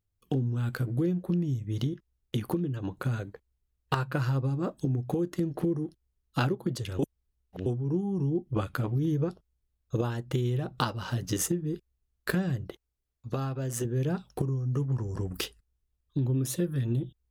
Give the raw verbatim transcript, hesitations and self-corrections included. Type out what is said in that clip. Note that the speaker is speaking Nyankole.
omu mwaka gw'enkumi ibiri ikumi na mukaaga akahababa omu kooti enkuru arikugira ngu oburuuru bakabwiba bateera abahagizi be kandi babazibira kuronda oburuuru bwe. Ngu Museveni